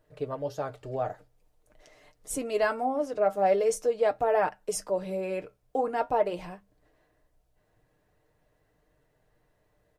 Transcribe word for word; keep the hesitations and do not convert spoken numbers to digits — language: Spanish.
que vamos a actuar. Si miramos, Rafael, esto ya para escoger una pareja,